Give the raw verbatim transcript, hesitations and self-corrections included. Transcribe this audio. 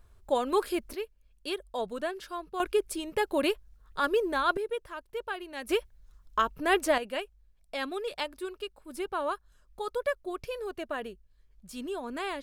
কর্মক্ষেত্রে এর অবদান সম্পর্কে চিন্তা করে আমি না ভেবে থাকতে পারি না যে আপনার জায়গায় এমনই একজনকে খুঁজে পাওয়া কতটা কঠিন হতে পারে যিনি অনায়াসে